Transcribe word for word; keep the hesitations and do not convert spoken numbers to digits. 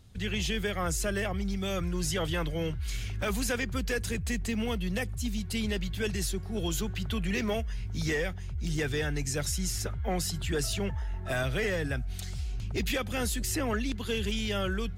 Dirigé vers un salaire minimum, nous y reviendrons. Vous avez peut-être été témoin d'une activité inhabituelle des secours aux hôpitaux du Léman. Hier, il y avait un exercice en situation réelle. Et puis après un succès en librairie, un lot